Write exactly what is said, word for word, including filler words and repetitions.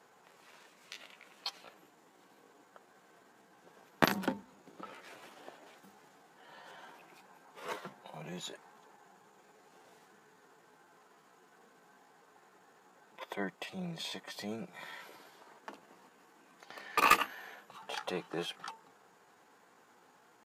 What is it? thirteen sixteen. Let's take this